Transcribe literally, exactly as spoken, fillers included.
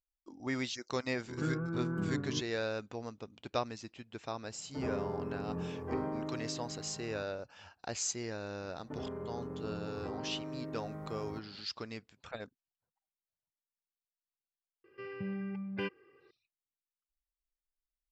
Oui, oui, je connais, vu, vu- vu- vu que j'ai, euh, pour ma- de par mes études de pharmacie, euh, on a une, une connaissance assez, euh, assez euh, importante euh, en chimie, donc euh, je, je connais près.